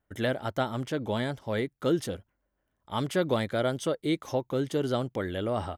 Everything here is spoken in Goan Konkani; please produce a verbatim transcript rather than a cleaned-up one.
म्हटल्यार आतां आमच्या गोंयांत हो एक कल्चर. आमच्या गोंयकारांचो एक हो कल्चर जावन पडलेलो आहा